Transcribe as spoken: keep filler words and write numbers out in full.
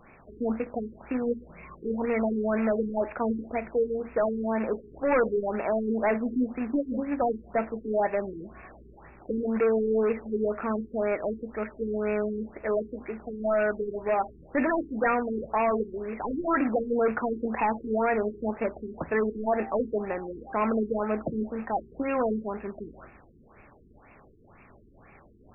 When it comes to one oh one megabyte contextual and so on, it's four of them, and as you can see here, these are the stuff that you have in them. Windows, video content, orchestral streams, electric guitar, blah blah blah. You're gonna have to download all of these. I've already downloaded Content Pack one and Content Pack three, but I haven't opened them yet, so I'm gonna download Content Pack two and Content Pack